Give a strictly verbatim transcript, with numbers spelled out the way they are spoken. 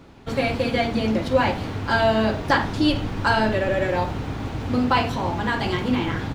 โอเคโอเคใจเย็นเดี๋ยวช่วยเอ่อจัดที่เอ่อเดี๋ยวเดี๋ยวเดี๋ยวมึงไปขอมะนาวแต่งงานที่ไหนนะ